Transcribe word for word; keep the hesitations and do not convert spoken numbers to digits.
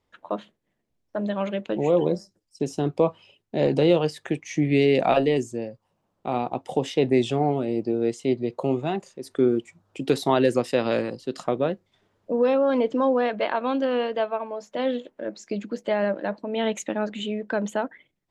prof. Ça me dérangerait pas du Ouais, tout. ouais, c'est sympa. Euh, d'ailleurs, est-ce que tu es à l'aise euh, à approcher des gens et de essayer de les convaincre? Est-ce que tu, tu te sens à l'aise à faire euh, ce travail? Ouais, ouais, honnêtement, ouais. Ben, avant de d'avoir mon stage, euh, parce que du coup, c'était la, la première expérience que j'ai eue comme ça.